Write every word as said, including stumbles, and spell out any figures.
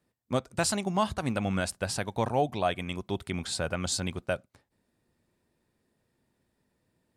Mutta tässä niinku mahtavinta mun mielestä tässä koko rogueliken niinku tutkimuksessa ja tämmöisessä, niinku, että